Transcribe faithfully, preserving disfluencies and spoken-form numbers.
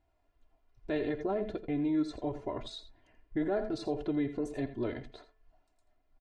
They apply to any use of force, regardless of the weapons employed.